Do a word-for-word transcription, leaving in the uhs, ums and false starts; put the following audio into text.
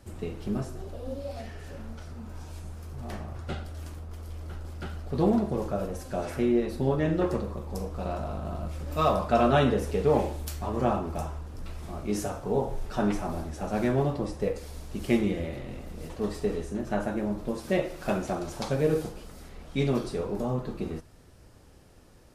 ってきます。子供の頃からですか、壮年の頃からとかわからないんですけど、アブラハムがイサクを神様に捧げ物として生贄としてですね、捧げ物として神様に捧げるとき、命を奪うときです。